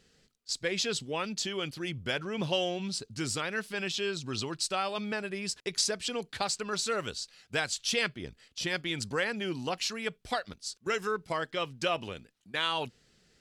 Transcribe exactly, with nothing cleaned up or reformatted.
Spacious one, two, and three bedroom homes, designer finishes, resort-style amenities, exceptional customer service. That's Champion. Champion's brand new luxury apartments. River Park of Dublin. Now